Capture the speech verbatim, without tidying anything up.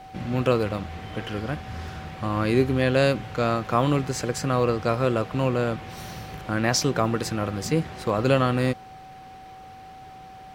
மூன்றாவது இடம் பெற்றிருக்கிறேன். இதுக்கு மேலே க காமன்வெல்த் செலெக்ஷன் ஆகிறதுக்காக லக்னோவில் நேஷ்னல் காம்படிஷன் நடந்துச்சு. ஸோ அதில் நான்